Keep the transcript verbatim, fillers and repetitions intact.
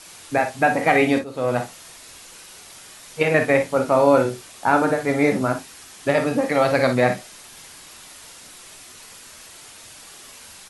Da- date cariño tú sola. Quiérete, por favor. Ámate a ti misma. Deja de pensar que lo vas a cambiar.